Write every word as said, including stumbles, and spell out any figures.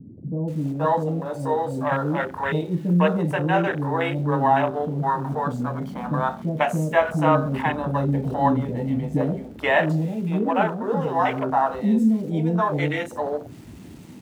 bells and whistles are, are great, but it's another great, reliable workhorse of a camera that steps up kind of like the quality of the image that you get. And what I really like about it is, even though it is a